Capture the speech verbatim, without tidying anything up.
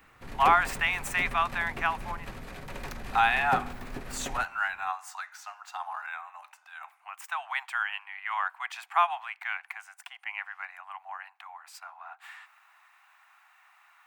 Lars, staying safe out there in California? I am. Sweating right now. It's like summertime already. I don't know what to do. Well, it's still winter in New York, which is probably good because it's keeping everybody a little more indoors. So, uh,